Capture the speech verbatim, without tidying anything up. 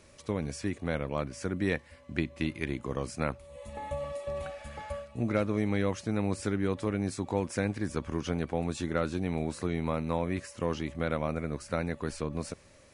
poštovanje svih mera vlade Srbije biti rigorozna. U gradovima i opštinama u Srbiji otvoreni su call centri za pružanje pomoći građanima u uslovima novih, strožih mera vanrednog stanja koje se odnose